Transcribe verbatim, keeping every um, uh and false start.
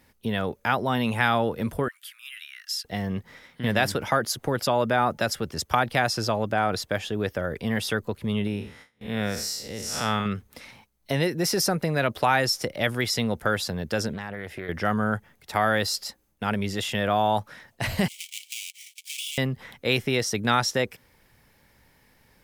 you know, outlining how important community is. And, you mm-hmm. know, that's what Heart Support's all about. That's what this podcast is all about, especially with our Inner Circle community. Yeah. Um, and it, this is something that applies to every single person. It doesn't matter if you're a drummer, guitarist, not a musician at all, atheist, agnostic.